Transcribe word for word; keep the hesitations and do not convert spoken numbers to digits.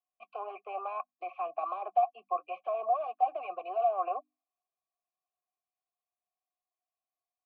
todo el tema de Santa Marta y por qué está de moda, alcalde. Bienvenido a la W.